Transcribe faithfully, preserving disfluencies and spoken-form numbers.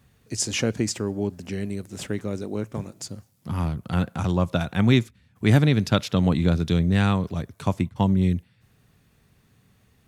it's a showpiece to reward the journey of the three guys that worked on it. So oh, I, I love that. And we've we haven't even touched on what you guys are doing now, like Coffee Commune.